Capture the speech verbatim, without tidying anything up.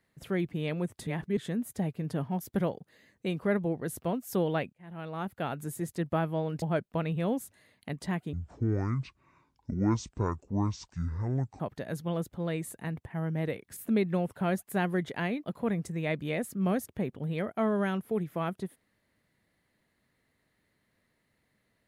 three p.m. with two patients taken to hospital. The incredible response saw Lake Cat Eye lifeguards assisted by volunteer Hope Bonny Hills and Tacking Point, the Westpac rescue helicopter, as well as police and paramedics. The Mid-North Coast's average age, according to the A B S, most people here are around forty-five to